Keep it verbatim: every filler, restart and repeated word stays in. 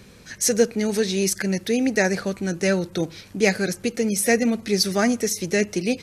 Съдът не уважи искането им и даде ход на делото. Бяха разпитани седем от призованите свидетели,